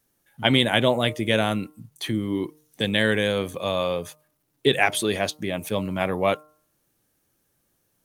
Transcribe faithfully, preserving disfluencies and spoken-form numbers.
I mean, I don't like to get on to the narrative of it absolutely has to be on film no matter what.